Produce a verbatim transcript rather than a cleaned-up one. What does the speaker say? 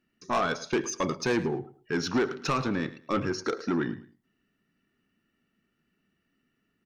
Eyes fixed on the table, his grip tightening on his cutlery.